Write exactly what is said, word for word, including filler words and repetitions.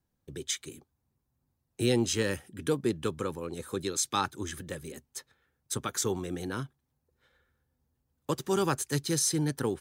bičky. Jenže kdo by dobrovolně chodil spát už v devět? Co pak jsou mimina? Odporovat tetě si netroufám.